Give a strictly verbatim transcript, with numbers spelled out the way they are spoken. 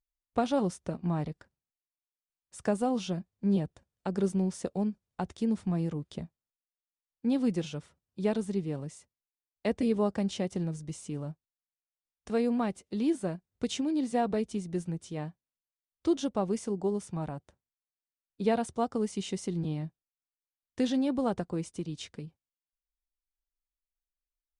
«Пожалуйста, Марик». «Сказал же, нет», — огрызнулся он, откинув мои руки. Не выдержав, я разревелась. Это его окончательно взбесило. «Твою мать, Лиза, почему нельзя обойтись без нытья?» Тут же повысил голос Марат. Я расплакалась еще сильнее. «Ты же не была такой истеричкой».